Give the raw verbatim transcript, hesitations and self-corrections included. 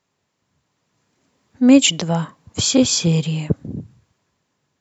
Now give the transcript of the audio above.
меч два все серии